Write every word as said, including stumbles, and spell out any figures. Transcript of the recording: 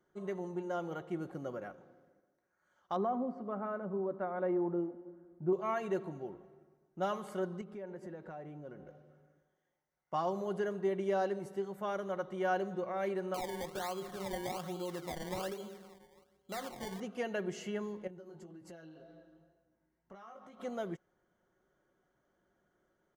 ിന്റെ മുമ്പിൽ നാം ഇറക്കി വെക്കുന്നവരാണ്. അല്ലാഹു സുബ്ഹാനഹു വ തആലയോട് ദുആ ഇരക്കുമ്പോൾ നാം ശ്രദ്ധിക്കേണ്ട ചില കാര്യങ്ങളുണ്ട്. പാവമോചനം തേടിയാലും ഇസ്തിഗ്ഫാർ നടത്തിയാലും ദുആ ഇരുന്നാലും മറ്റ് ആവശ്യങ്ങൾ അല്ലാഹുവിനോട് പറഞ്ഞാലും നാം ശ്രദ്ധിക്കേണ്ട വിഷയം എന്തെന്ന് ചോദിച്ചാൽ പ്രാർത്ഥിക്കുന്ന